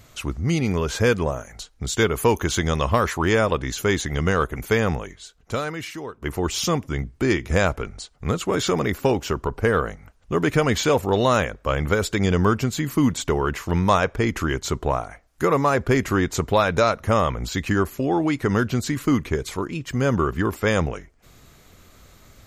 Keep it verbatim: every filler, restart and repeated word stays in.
with meaningless headlines instead of focusing on the harsh realities facing American families. Time is short before something big happens, and that's why so many folks are preparing. They're becoming self-reliant by investing in emergency food storage from My Patriot Supply. Go to my patriot supply dot com and secure four-week emergency food kits for each member of your family.